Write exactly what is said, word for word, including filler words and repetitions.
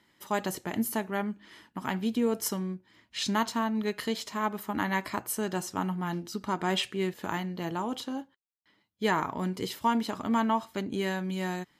Freut, dass ich bei Instagram noch ein Video zum Schnattern gekriegt habe von einer Katze. Das war nochmal ein super Beispiel für einen der Laute. Ja, und ich freue mich auch immer noch, wenn ihr mir